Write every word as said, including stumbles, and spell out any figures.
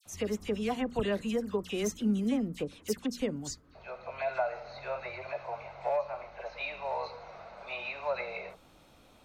se, se viaje por el riesgo que es inminente. Escuchemos. Yo tomé la decisión de irme con mi esposa, mis tres hijos, mi hijo de